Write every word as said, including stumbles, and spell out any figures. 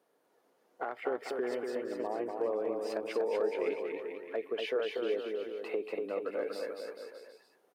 After experiencing the mind-blowing sensual orgy, Ike was sure he had taken no notice.